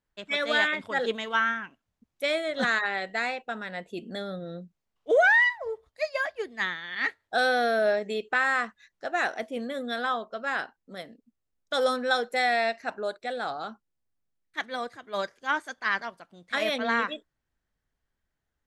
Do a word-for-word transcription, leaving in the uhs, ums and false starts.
เจ๊เพแม่ราะเจ๊ว่าเป็นคนจะที่ไม่ว่างเจ๊ลาได้ประมาณอาทิตย์หนึ่ง ว้าวก็เยอะอยู่นะเออดีป้าก็แบบอาทิตย์หนึ่งแล้วเราก็แบบเหมือนตกลงเราจะขับรถกันเหรอขับรถขับรถก็สตาร์ทออกจากกรุงเทเอาอย่างนี้พปะล่ะ